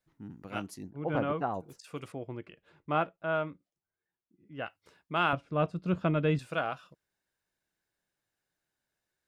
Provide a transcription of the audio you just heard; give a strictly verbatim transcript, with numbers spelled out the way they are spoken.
Hm, we gaan ja, het zien. Hoe of dan hij betaalt. Ook, het is voor de volgende keer. Maar, um, ja. maar laten we teruggaan naar deze vraag.